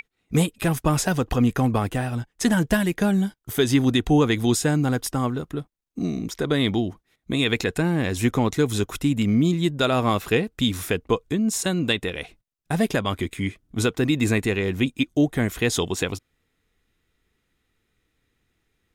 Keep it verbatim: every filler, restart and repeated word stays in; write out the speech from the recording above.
Mais quand vous pensez à votre premier compte bancaire, tu sais, dans le temps à l'école, là, vous faisiez vos dépôts avec vos scènes dans la petite enveloppe. Là. Hum, c'était bien beau. Mais avec le temps, ce vieux compte-là vous a coûté des milliers de dollars en frais, puis vous ne faites pas une scène d'intérêt. Avec la Banque Q, vous obtenez des intérêts élevés et aucun frais sur vos services.